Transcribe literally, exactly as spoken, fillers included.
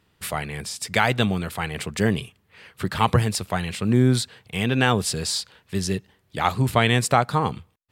finance to guide them on their financial journey. For comprehensive financial news and analysis, visit yahoo finance dot com.